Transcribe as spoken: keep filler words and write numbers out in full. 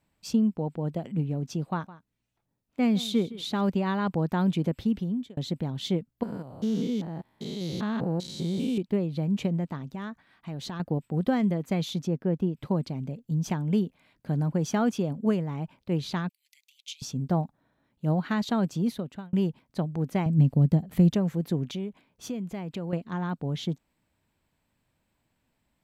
兴勃勃的旅游计划。但是沙烏地阿拉伯当局的批评者是表示，不持续对人权的打压，还有沙国不断的在世界各地拓展的影响力，可能会削减未来对沙国的抵制行动。由哈绍吉所创立、总部在美国的非政府组织，现在就为阿拉伯世界